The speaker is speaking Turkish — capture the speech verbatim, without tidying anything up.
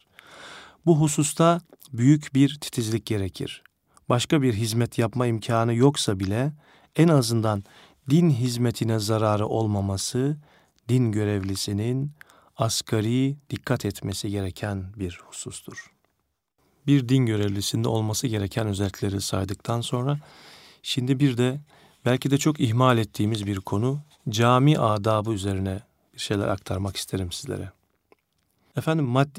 Bu hususta büyük bir titizlik gerekir. Başka bir hizmet yapma imkanı yoksa bile en azından din hizmetine zararı olmaması, din görevlisinin asgari dikkat etmesi gereken bir husustur. Bir din görevlisinde olması gereken özellikleri saydıktan sonra, şimdi bir de belki de çok ihmal ettiğimiz bir konu, cami adabı üzerine bir şeyler aktarmak isterim sizlere. Efendim, maddi